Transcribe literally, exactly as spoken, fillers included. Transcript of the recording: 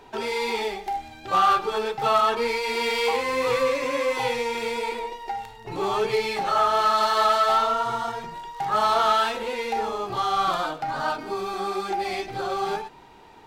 পাগল করে মরি হায় হায় রে ও মা ফাগুনে তোর